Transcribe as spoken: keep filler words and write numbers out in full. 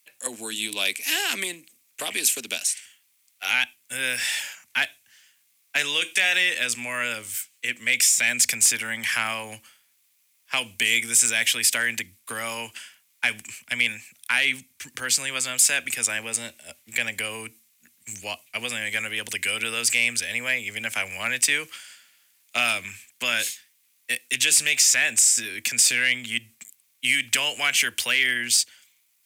or were you like, eh, I mean, probably is for the best? I, uh, I, I looked at it as more of it makes sense considering how how big this is actually starting to grow. I, I mean, I personally wasn't upset because I wasn't gonna go. I wasn't gonna be able to go to those games anyway, even if I wanted to. Um, but it, it just makes sense considering you you don't want your players